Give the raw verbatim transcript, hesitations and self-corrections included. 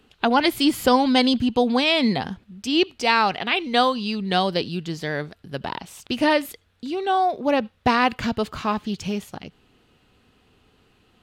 I want to see so many people win deep down. And I know you know that you deserve the best because you know what a bad cup of coffee tastes like.